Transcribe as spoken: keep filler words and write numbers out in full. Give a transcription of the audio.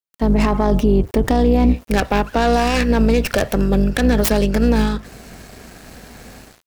Sampai hafal gitu kalian. Nggak apa-apa lah, namanya juga temen, kan harus saling kenal.